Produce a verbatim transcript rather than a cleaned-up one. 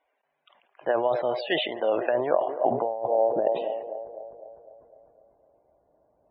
There was a switch in the venue of football match.